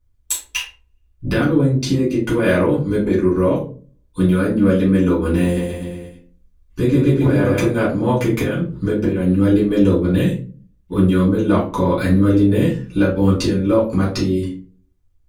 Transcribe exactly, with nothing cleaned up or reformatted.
Dano weng tye ki twero me bedo rok onyo anywali me lobone pe ki twero ki ngat mo keken me bedo anywali me lobone onyo me loko anywaline labongo tyen lok matir.